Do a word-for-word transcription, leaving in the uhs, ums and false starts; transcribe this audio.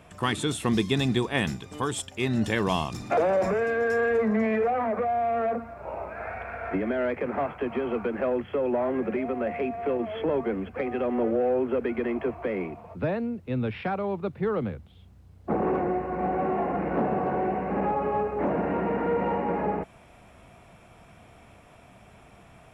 Crisis from beginning to end, first in Tehran. The American hostages have been held so long that even the hate-filled slogans painted on the walls are beginning to fade. Then, in the shadow of the pyramids.